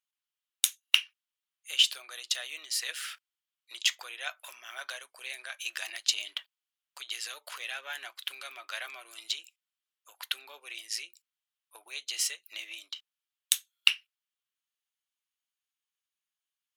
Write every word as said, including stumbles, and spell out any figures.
Ekitongore kya UNICEF nikikorera omu maka garikurenga igana kyenda kugyezaho kuhwera abaana kutunga amagara marungi, okutunga oburinzi, obwegyese n'ebindi.